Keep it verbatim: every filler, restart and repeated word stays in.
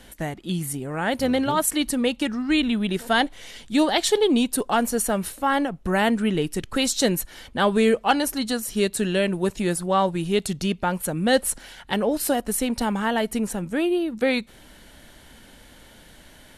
that easy, right? And mm-hmm. then lastly, to make it really, really fun, you'll actually need to answer some fun brand-related questions. Now, we're honestly just here to learn with you as well. We're here to debunk some myths and also at the same time highlighting some very, very